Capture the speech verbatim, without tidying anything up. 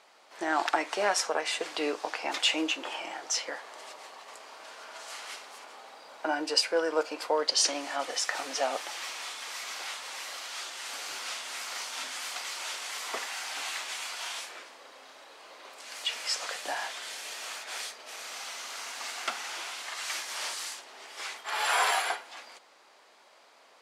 Now, I guess what I should do, okay, I'm changing hands here. And I'm just really looking forward to seeing how this comes out. Jeez, look at that.